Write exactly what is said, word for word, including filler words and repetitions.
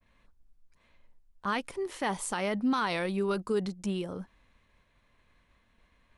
I confess I admire you a good deal.